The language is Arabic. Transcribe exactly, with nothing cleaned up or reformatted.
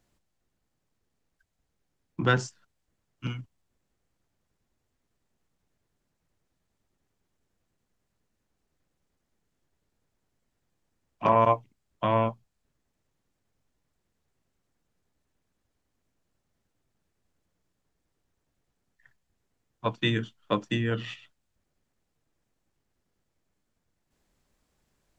بس. مم. اه. اه. خطير خطير.